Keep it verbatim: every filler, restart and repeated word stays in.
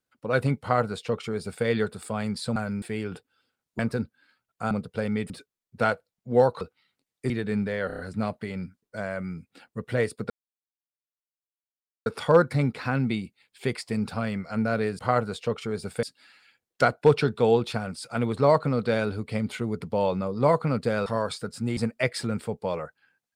But I think part of the structure is a failure to find someone in the field, Benton, and to play mid. That work needed in there has not been um, replaced. But the, the third thing can be fixed in time, and that is part of the structure is a fix. That butchered goal chance, and it was Larkin O'Dell who came through with the ball. Now, Larkin O'Dell, of course, that's needs an excellent footballer.